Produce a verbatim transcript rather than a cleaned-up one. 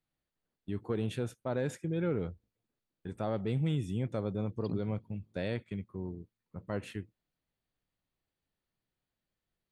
E o Corinthians parece que melhorou. Ele tava bem ruinzinho, tava dando Sim. problema com o técnico, a parte.